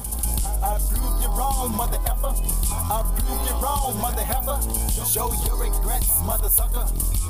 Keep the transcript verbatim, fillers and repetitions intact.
I proved you wrong, mother effer. I proved you wrong, mother heifer. Show your regrets, mother sucker.